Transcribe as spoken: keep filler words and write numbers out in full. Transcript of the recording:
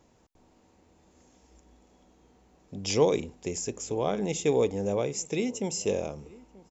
джой ты сексуальный сегодня давай встретимся